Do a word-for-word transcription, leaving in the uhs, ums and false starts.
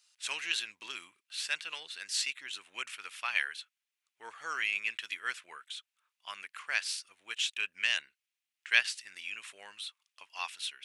Soldiers in blue, sentinels and seekers of wood for the fires, were hurrying into the earthworks, on the crests of which stood men, dressed in the uniforms of officers.